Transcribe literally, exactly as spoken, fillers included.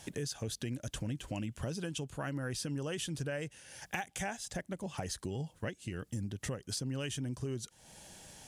is hosting a twenty twenty presidential primary simulation today at Cass Technical High School right here in Detroit. The simulation includes